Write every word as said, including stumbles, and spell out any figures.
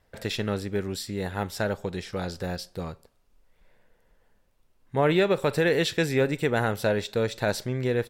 ارتش نازی به روسیه همسر خودش رو از دست داد. ماریا به خاطر عشق زیادی که به همسرش داشت تصمیم گرفت